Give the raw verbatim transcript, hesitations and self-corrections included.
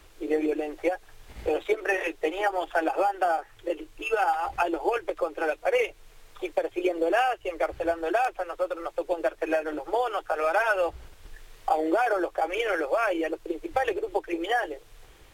y de violencia, pero siempre teníamos a las bandas delictivas a, a los golpes contra la pared, y persiguiéndolas y encarcelándolas. A nosotros nos tocó encarcelar a los Monos, a Alvarado, a Húngaro, los Caminos, los Bahía, a los principales grupos criminales.